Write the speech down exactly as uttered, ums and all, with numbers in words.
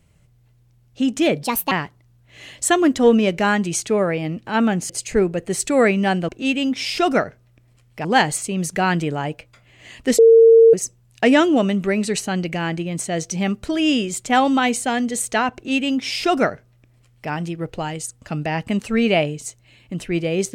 He did just that. Someone told me a Gandhi story, and I'm unsure it's true, but the story nonetheless, eating sugar, less seems Gandhi-like. The story was, a young woman brings her son to Gandhi and says to him, "Please tell my son to stop eating sugar." Gandhi replies, "Come back in three days." In three days,